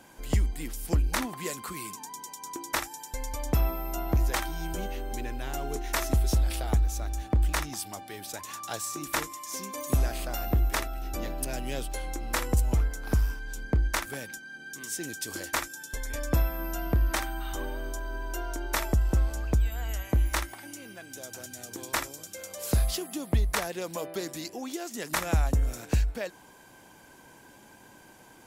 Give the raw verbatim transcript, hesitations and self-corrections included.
beautiful Nubian queen. Izakimi mina nawe sife silahlane son, please my baby son, asife silahlane baby. Ngiyakuncane uyazwa vele, sing it to her. She do be dad, my baby. Oh yes, ngiyakuncane phela.